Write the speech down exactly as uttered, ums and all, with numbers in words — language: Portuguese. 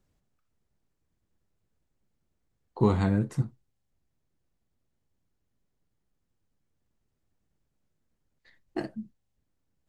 Correto.